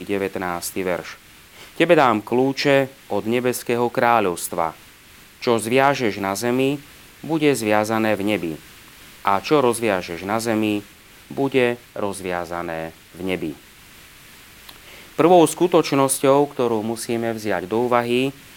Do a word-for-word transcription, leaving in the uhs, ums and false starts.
devätnásty verš. Tebe dám kľúče od nebeského kráľovstva. Čo zviažeš na zemi, bude zviazané v nebi. A čo rozviažeš na zemi, bude rozviazané v nebi. Prvou skutočnosťou, ktorú musíme vziať do úvahy,